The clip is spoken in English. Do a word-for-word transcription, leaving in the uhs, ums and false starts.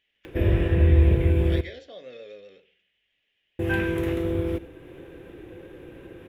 I guess on a